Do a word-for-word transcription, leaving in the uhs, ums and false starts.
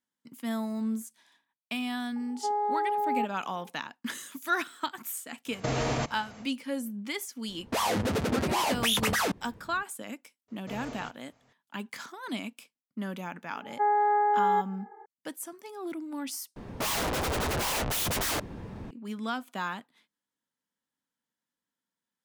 films. And we're going to forget about all of that for a hot second, uh, because this week we're going to go with a classic, no doubt about it, iconic, no doubt about it, um, but something a little more sp- we love that.